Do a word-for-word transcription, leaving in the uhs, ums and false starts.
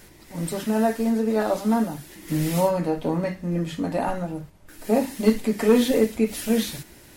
Umso schneller gehen sie wieder auseinander. Ja, mit der Dolmetschen nehme ich mal der andere. Okay? Nicht gekrische, es geht frische.